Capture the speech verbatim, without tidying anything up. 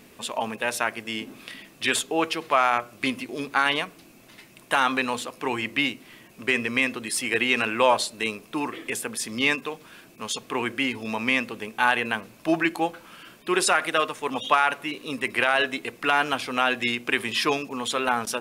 Nós aumentamos aqui de dezoito para vinte e um anos. Também nós proibimos o vendimento de cigarrillas na loja dentro do estabelecimento. Nós proibimos o fumamento em área pública. Tudo isso aqui forma parte integral do Plano Nacional de Prevenção que nós lançamos